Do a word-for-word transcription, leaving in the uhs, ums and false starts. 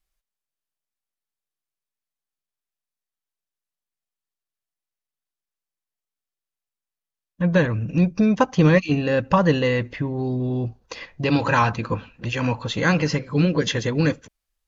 È vero, In- infatti magari il padel è più democratico, diciamo così, anche se comunque cioè, se uno è